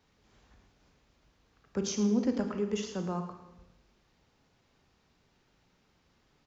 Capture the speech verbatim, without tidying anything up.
почему ты так любишь собак